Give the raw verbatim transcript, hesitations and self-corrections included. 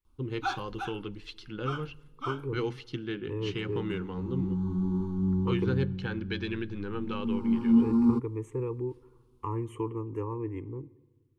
Hep sağda solda bir fikirler var. Ve o fikirleri şey yapamıyorum, anladın mı? O yüzden hep kendi bedenimi dinlemem daha doğru geliyor. Evet kanka, mesela bu aynı sorudan devam edeyim ben.